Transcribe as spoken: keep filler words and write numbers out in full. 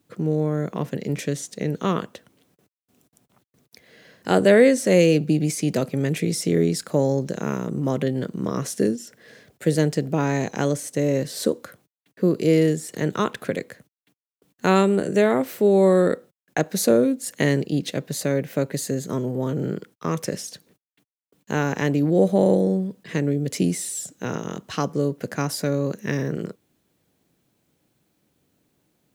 more of an interest in art. Uh, there is a B B C documentary series called uh, Modern Masters, presented by Alastair Sooke, who is an art critic. Um, there are four episodes, and each episode focuses on one artist. Uh, Andy Warhol, Henry Matisse, uh, Pablo Picasso, and